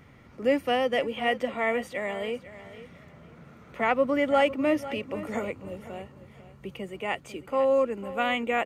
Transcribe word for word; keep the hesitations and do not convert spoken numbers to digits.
loofah that we had to harvest early. Probably like most people growing loofah, because it got too cold and the vine got